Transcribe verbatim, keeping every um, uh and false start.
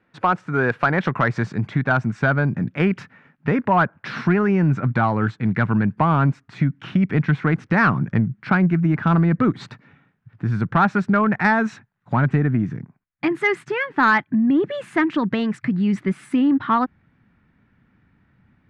response to the financial crisis in two thousand seven and eight, they bought trillions of dollars in government bonds to keep interest rates down and try and give the economy a boost. This is a process known as quantitative easing. And so Stan thought maybe central banks could use the same policy